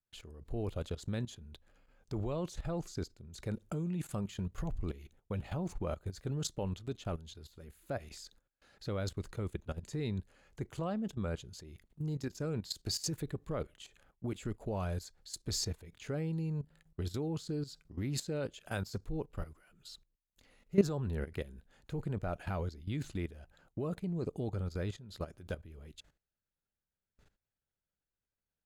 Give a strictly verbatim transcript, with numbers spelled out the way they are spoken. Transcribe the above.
report I just mentioned, the world's health systems can only function properly when health workers can respond to the challenges they face. So as with COVID nineteen, the climate emergency needs its own specific approach, which requires specific training, resources, research, and support programs. Here's Omnia again, talking about how as a youth leader, working with organizations like the W H O